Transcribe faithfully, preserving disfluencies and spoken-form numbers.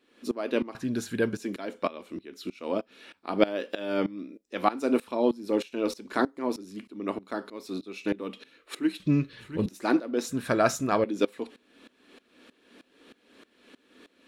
und so weiter, macht ihn das wieder ein bisschen greifbarer für mich als Zuschauer. Aber ähm, er warnt seine Frau, sie soll schnell aus dem Krankenhaus, also sie liegt immer noch im Krankenhaus, sie soll schnell dort flüchten, flüchten und das Land am besten verlassen, aber dieser Flucht